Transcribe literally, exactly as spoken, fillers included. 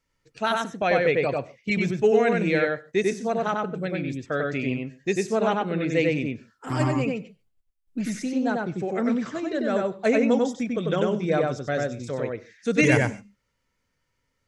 classic biopic of he was born here, this is what happened when he was thirteen, this is what happened when he was eighteen. I think we've seen that before, and we kind of know, I think most people know the Elvis Presley story. So this yeah.